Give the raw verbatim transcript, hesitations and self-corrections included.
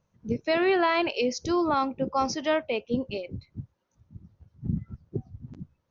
The ferry line is too long to consider taking it.